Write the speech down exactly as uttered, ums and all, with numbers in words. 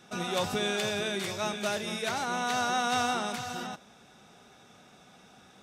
یا پیغمبریم